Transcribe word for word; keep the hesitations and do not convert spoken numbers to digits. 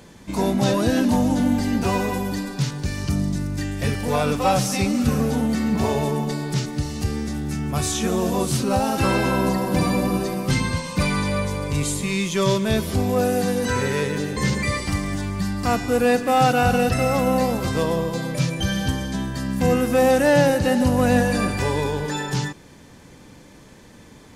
Como el mundo, el cual va sin rumbo, mas yo os la doy. Y si yo me fuere a preparar todo, volveré de nuevo